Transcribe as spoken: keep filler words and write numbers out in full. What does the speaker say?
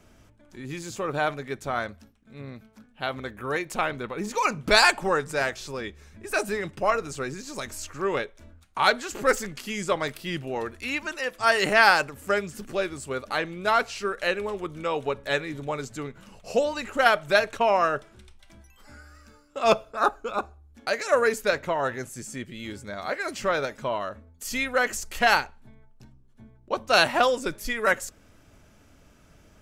He's just sort of having a good time. Mm, having a great time there. But he's going backwards, actually. He's not taking part of this race. He's just like, screw it. I'm just pressing keys on my keyboard. Even if I had friends to play this with, I'm not sure anyone would know what anyone is doing. Holy crap, that car. I gotta race that car against these C P Us now. I gotta try that car. T-Rex cat. What the hell is a T-Rex?